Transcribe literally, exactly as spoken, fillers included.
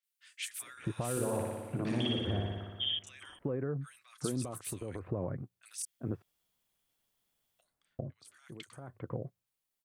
She fired off in a moment of panic. Later, her inbox was overflowing, and the it was practical.